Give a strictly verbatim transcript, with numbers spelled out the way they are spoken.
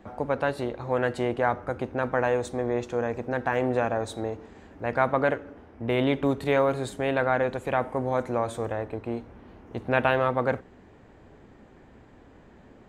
आपको पता चाहिए होना चाहिए कि आपका कितना पढ़ाई उसमें वेस्ट हो रहा है, कितना टाइम जा रहा है उसमें। लाइक आप अगर डेली टू थ्री आवर्स उसमें ही लगा रहे हो तो फिर आपको बहुत लॉस हो रहा है, क्योंकि इतना टाइम आप अगर